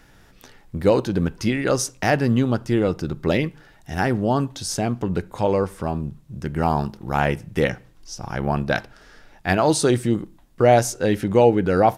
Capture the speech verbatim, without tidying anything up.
Go to the materials, add a new material to the plane, and I want to sample the color from the ground right there. So I want that. And also if you press, if you go with the rough